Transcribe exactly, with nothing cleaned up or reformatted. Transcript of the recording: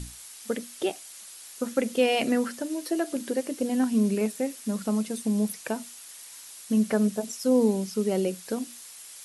¿Por qué? Pues porque me gusta mucho la cultura que tienen los ingleses, me gusta mucho su música, me encanta su, su dialecto